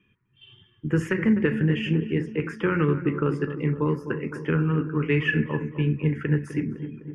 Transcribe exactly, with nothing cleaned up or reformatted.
The second definition is external because it involves the external relation of being infinitesimal.